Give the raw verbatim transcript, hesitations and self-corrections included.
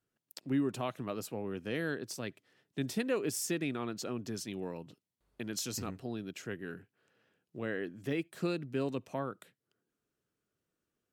we were talking about this while we were there. It's like Nintendo is sitting on its own Disney World, and it's just mm-hmm. not pulling the trigger. Where they could build a park